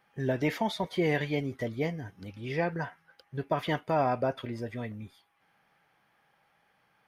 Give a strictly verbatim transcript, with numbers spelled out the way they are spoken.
La défense anti-aérienne italienne, négligeable, ne parvient pas à abattre les avions ennemis.